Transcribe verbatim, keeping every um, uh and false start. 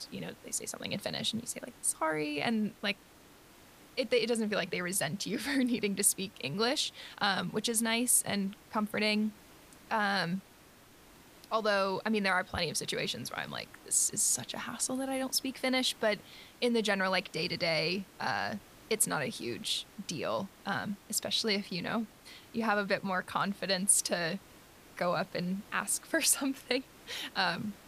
you know, they say something in Finnish and you say like, sorry. And like, it, it doesn't feel like they resent you for needing to speak English, um, which is nice and comforting. Um, although, I mean, there are plenty of situations where I'm like, this is such a hassle that I don't speak Finnish, but in the general, like day to day, uh, it's not a huge deal. Um, especially if, you know, you have a bit more confidence to go up and ask for something. Um,